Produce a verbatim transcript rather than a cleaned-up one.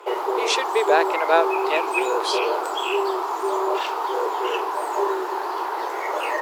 He should be back in about ten minutes.